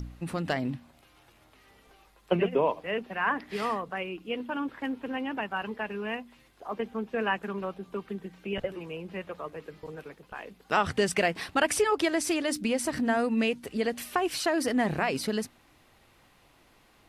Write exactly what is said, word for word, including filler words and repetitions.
Fontein. Inderdaad. Dis reg, ja, by een van ons gunstelinge by Warm Karoo, is altyd van so lekker om daar te stop en te speel, en die mense het ook altyd 'n wonderlike tyd. Ag, dis great. Maar ek sien ook julle sê julle is besig nou met, julle het vyf shows in 'n ry, so julle is